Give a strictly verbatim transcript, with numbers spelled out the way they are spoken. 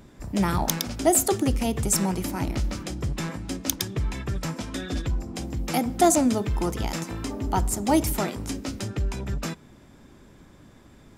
Now, let's duplicate this modifier. It doesn't look good yet, but wait for it.